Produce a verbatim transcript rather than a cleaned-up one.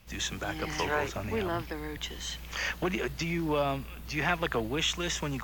do some backup yeah, vocals right. on the we album. We love the Roaches. What do you do? You um, do you have like a wish list when you